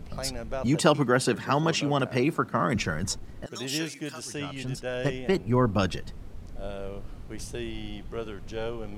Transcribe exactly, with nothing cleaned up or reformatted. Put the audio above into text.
You tell Progressive how much you want to pay for car insurance, and but it is good to see you today that fit your budget. Uh, we see Brother Joe and